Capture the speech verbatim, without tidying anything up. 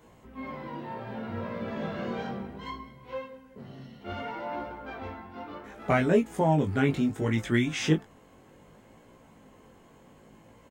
By late fall of nineteen forty-three, ship